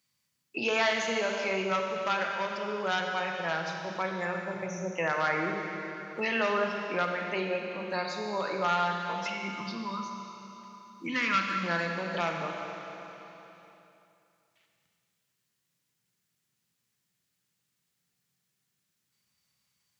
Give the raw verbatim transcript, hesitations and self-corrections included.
Y ella decidió que iba a ocupar otro lugar para esperar a su compañero, porque si se quedaba ahí, pues el logro efectivamente iba a encontrar su voz, iba a coincidir con su voz y la iba a terminar encontrando.